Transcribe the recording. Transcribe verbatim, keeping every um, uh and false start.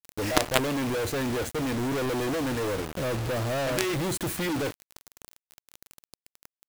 ఆ పొలం నేను వ్యవసాయం చేస్తే నేను ఊరు వెళ్ళలేను అనేవారు. They used to feel that